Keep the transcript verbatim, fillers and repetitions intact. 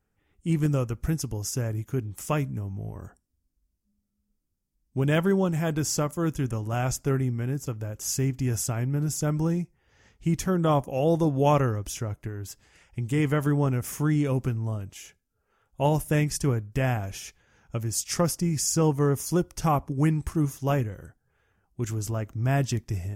even though the principal said he couldn't fight no more. When everyone had to suffer through the last thirty minutes of that safety assignment assembly, he turned off all the water obstructors and gave everyone a free open lunch, all thanks to a dash of his trusty silver flip-top windproof lighter, which was like magic to him.